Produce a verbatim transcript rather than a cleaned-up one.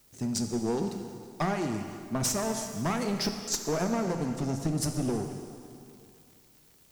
things of the world, that is, myself, my interests, or am I living for the things of the Lord?